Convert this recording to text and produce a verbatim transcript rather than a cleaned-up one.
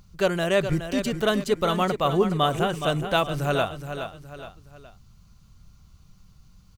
करणाऱ्या भित्तिचित्रांचे प्रमाण पाहून माझा संताप झाला.